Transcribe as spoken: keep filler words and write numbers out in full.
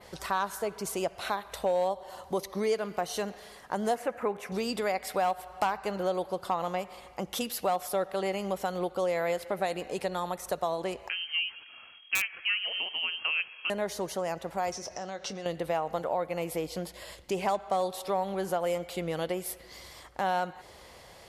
Fantastic to see a packed hall with great ambition, and this approach redirects wealth back into the local economy and keeps wealth circulating within local areas, providing economic stability in our social enterprises and our community development organisations to help build strong, resilient communities. Um,